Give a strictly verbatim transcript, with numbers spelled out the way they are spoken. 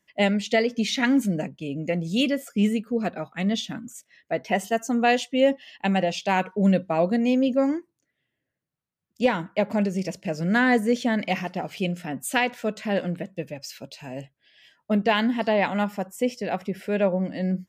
ähm, stelle ich die Chancen dagegen. Denn jedes Risiko hat auch eine Chance. Bei Tesla zum Beispiel einmal der Start ohne Baugenehmigung. Ja, er konnte sich das Personal sichern, er hatte auf jeden Fall einen Zeitvorteil und Wettbewerbsvorteil. Und dann hat er ja auch noch verzichtet auf die Förderung in